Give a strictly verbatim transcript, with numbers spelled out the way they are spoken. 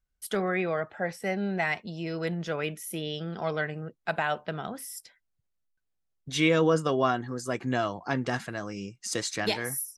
story or a person that you enjoyed seeing or learning about the most? Gia was the one who was like, no, I'm definitely cisgender. Yes.